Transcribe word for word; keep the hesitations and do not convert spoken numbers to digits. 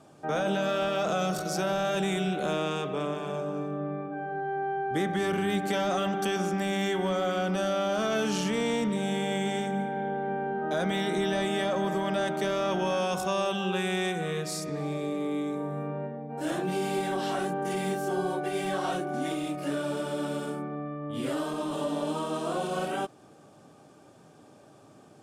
فلا أخزى للآباء ببرك أنقذني ونجني أمل إلي أذنك وخلصني دمي يحدث بعدلك يا